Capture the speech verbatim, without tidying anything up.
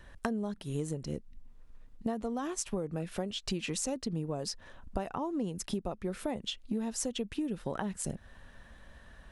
Unlucky, isn't it? Now, the last word my French teacher said to me was, "By all means keep up your French. You have such a beautiful accent."